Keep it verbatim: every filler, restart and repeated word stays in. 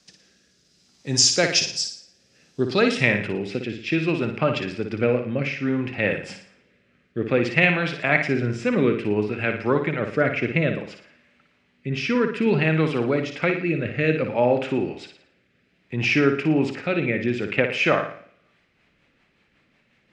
Inspections. Replace hand tools such as chisels and punches that develop mushroomed heads. Replace hammers, axes, and similar tools that have broken or fractured handles. Ensure tool handles are wedged tightly in the head of all tools. Ensure tools' cutting edges are kept sharp.